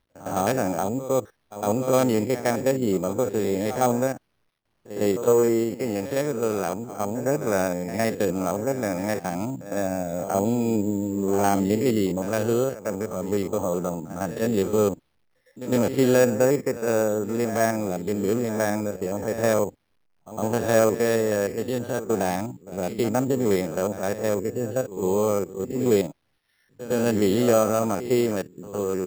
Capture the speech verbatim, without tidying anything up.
hỏi rằng ông có ông có những cái căn cái gì mà có thực hiện hay không đó, thì tôi cái nhận xét của tôi là ông ông rất là ngay tình, ông rất là ngay thẳng, à, ông làm những cái gì mà ông đã hứa trong cái phạm vi của hội đồng hành chính địa phương. Nhưng mà khi lên tới cái uh, liên bang làm viên biểu liên bang đó, thì ông phải theo ông phải theo cái cái chính sách của đảng, và khi nắm chính quyền thì ông phải theo cái chính sách của của chính quyền. Cho nên vì lý do đó mà khi mà tôi